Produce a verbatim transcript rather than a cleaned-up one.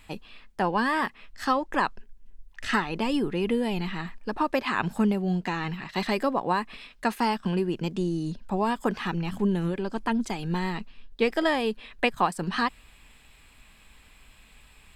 แต่ว่าเขากลับขายได้อยู่เรื่อยๆนะคะแล้วพอไปถามคนในวงการค่ะใครๆก็บอกว่ากาแฟของลีวิตเนี่ยดีเพราะว่าคนทำเนี่ยคุณเนิร์ดแล้วก็ตั้งใจมากย้อยก็เลยไปขอสัมภาษณ์